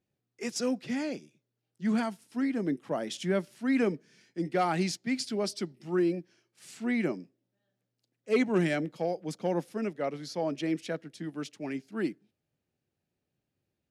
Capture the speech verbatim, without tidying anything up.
It's okay. You have freedom in Christ. You have freedom in God. He speaks to us to bring freedom. Abraham call, was called a friend of God, as we saw in James chapter two, verse twenty-three.